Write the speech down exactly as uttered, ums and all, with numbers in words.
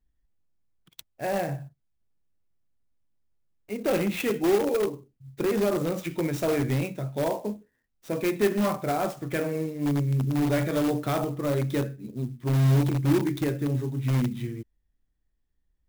É. Então, a gente chegou três horas antes de começar o evento, a Copa, só que aí teve um atraso, porque era um, um lugar que era locado para um outro clube que ia ter um jogo de, de